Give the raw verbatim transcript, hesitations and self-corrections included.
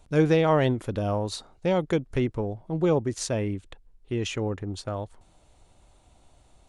Though they are infidels, they are good people and will be saved, he assured himself.